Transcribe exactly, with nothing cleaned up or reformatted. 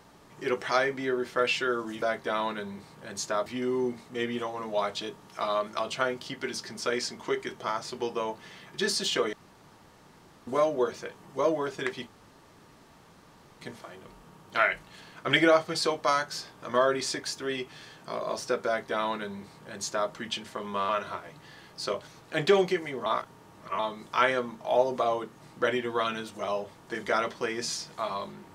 It'll probably be a refresher, read back down and, and stop. You maybe you don't want to watch it. Um, I'll try and keep it as concise and quick as possible though, just to show you. Well worth it. Well worth it if you can find them. Alright, I'm going to get off my soapbox. I'm already six three. I'll, I'll step back down and, and stop preaching from on high. So, and don't get me wrong, um, I am all about Ready to Run as well. They've got a place. Um,